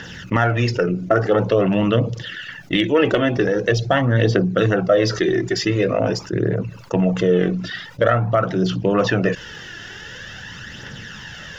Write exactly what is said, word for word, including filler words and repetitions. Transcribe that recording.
mal vista en prácticamente todo el mundo, y únicamente España es el, es el país que, que sigue, ¿no? Este, como que gran parte de su población de